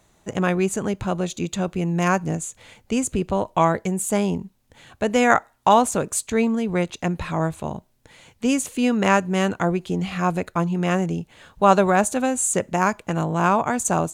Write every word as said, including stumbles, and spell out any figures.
In my recently published Utopian Madness, these people are insane, but they are also extremely rich and powerful. These few madmen are wreaking havoc on humanity, while the rest of us sit back and allow ourselves